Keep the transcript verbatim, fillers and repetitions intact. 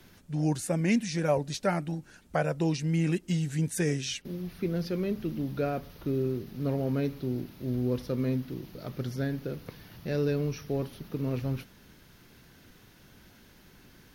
do Orçamento Geral do Estado para dois mil e vinte e seis. O financiamento do G A P que normalmente o orçamento apresenta, ele é um esforço que nós vamos